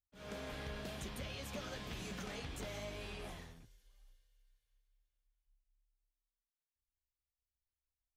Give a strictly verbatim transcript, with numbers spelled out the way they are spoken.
Today is gonna be a great day.